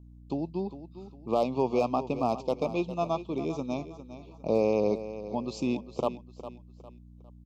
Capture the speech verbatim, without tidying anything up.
tudo vai envolver a matemática, até mesmo na natureza, né? É, quando se tra...